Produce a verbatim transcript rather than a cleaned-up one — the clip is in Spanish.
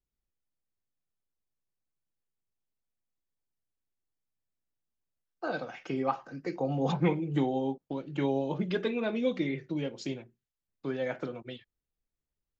La verdad es que bastante cómodo. Yo, yo, yo tengo un amigo que estudia cocina, estudia gastronomía.